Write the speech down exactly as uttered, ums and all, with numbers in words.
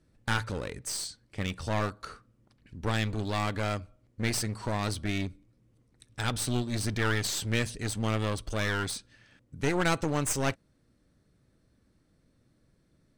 accolades. Kenny Clark, Brian Bulaga, Mason Crosby, absolutely Zadarius Smith is one of those players. They were not the ones selected.